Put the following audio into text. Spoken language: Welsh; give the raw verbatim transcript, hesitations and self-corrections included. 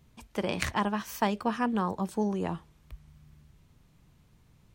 Edrych ar fathau gwahanol o fwlio.